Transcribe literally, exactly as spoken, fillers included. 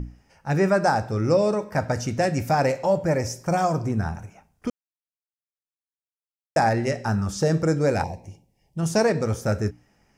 aveva dato loro capacità di fare opere straordinarie. Tutte le battaglie hanno sempre due lati. Non sarebbero state